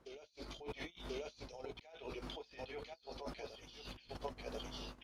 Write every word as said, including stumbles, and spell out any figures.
Cela se produit dans le cadre de procédures qui sont encadrées.